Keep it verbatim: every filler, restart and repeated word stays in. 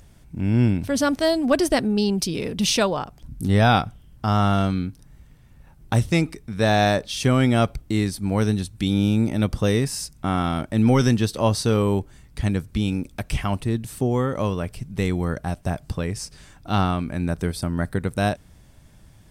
mm. for something. What does that mean to you to show up? Yeah. Um, I think that showing up is more than just being in a place uh, and more than just also kind of being accounted for. Oh, like they were at that place um, and that there's some record of that.